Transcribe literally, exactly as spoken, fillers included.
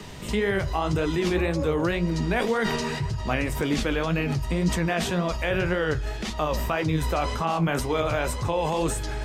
here on the Leave It in the Ring Network. My name is Felipe Leon, international editor of fight news dot com, as well as co-host